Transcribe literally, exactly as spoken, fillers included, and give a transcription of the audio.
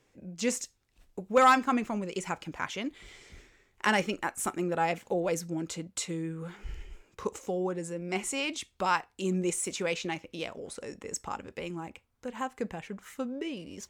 just where I'm coming from with it is have compassion. And I think that's something that I've always wanted to put forward as a message. But in this situation, I think, yeah, also there's part of it being like, but have compassion for me.